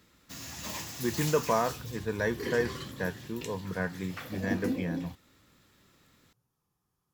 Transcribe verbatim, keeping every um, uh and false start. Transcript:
Within the park is a life-size statue of Bradley behind a piano.